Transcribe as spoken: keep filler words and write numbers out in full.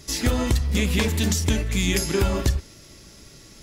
Je geeft een stukje brood.